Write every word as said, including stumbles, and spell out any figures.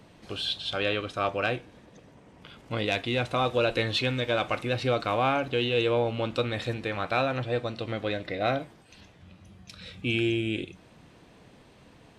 pues sabía yo que estaba por ahí. Bueno, y aquí ya estaba con la tensión de que la partida se iba a acabar. Yo ya llevaba un montón de gente matada, no sabía cuántos me podían quedar. Y...